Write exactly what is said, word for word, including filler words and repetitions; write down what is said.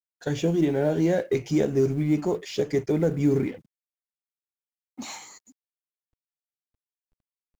Khaxoggiren haragia ekialde hurbileko xake taula bihurrian.